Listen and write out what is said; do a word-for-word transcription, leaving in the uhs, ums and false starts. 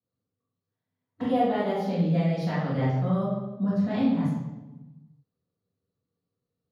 اگر بعد از شنیدن شهادت‌ها مطمئن هستید